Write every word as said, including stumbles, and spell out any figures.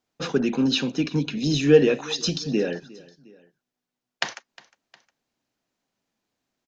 offre des conditions techniques visuelles et acoustiques idéales.